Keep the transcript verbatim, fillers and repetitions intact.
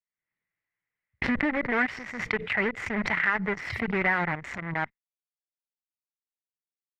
People with narcissistic traits seem to have this figured out on some level.